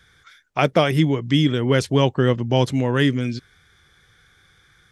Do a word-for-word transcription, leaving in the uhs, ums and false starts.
I thought he would be the Wes Welker of the Baltimore Ravens.